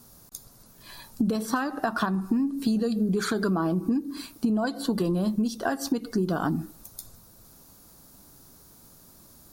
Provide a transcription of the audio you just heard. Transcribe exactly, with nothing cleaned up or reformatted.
Deshalb erkannten viele jüdische Gemeinden die Neuzugänge nicht als Mitglieder an.